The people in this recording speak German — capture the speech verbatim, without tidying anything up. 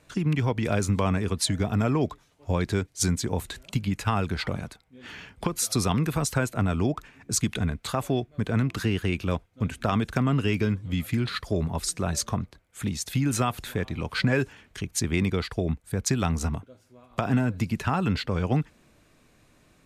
trieben die Hobby-Eisenbahner ihre Züge analog. Heute sind sie oft digital gesteuert. Kurz zusammengefasst heißt analog, es gibt einen Trafo mit einem Drehregler und damit kann man regeln, wie viel Strom aufs Gleis kommt. Fließt viel Saft, fährt die Lok schnell, kriegt sie weniger Strom, fährt sie langsamer. Bei einer digitalen Steuerung